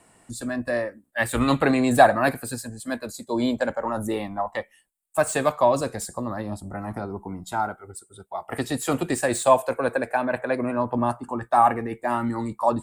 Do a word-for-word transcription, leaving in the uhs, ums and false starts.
semplicemente, adesso non per minimizzare, ma non è che fosse semplicemente il sito internet per un'azienda, ok? Faceva cose che secondo me io non saprei neanche da dove cominciare per queste cose qua, perché ci sono tutti, sai, i software con le telecamere che leggono in automatico le targhe dei camion, i codici,